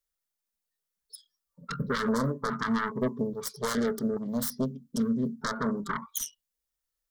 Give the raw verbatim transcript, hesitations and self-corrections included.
Actualment pertany al grup industrial i automobilístic Indi Tata Motors.